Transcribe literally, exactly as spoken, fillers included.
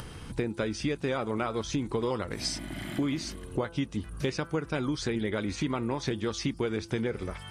setenta y siete ha donado cinco dólares. Uis, Wakiti, esa puerta luce ilegalísima, no sé yo si puedes tenerla.